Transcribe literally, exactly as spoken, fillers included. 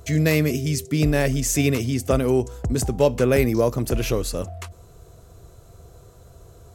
You name it, he's been there, he's seen it, he's done it all. Mister Bob Delaney, welcome to the show, sir.